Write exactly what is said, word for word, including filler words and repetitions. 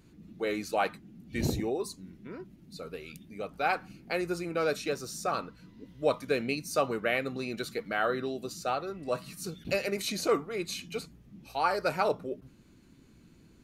where he's like, this yours? Mm-hmm. So they you got that. And he doesn't even know that she has a son. What, did they meet somewhere randomly and just get married all of a sudden? Like, it's a, and, and if she's so rich, just hire the help.